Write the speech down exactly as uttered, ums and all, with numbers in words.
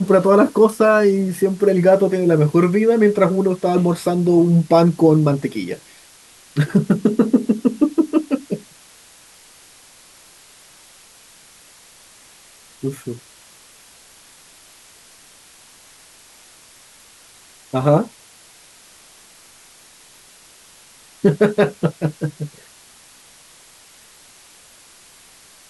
compra todas las cosas y siempre el gato tiene la mejor vida mientras uno está almorzando un pan con mantequilla. Ujú. Ajá.